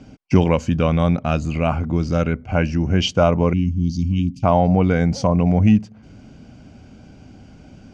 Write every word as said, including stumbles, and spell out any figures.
جغرافیدانان از رهگذر پژوهش درباره حوزه‌های تعامل انسان و محیط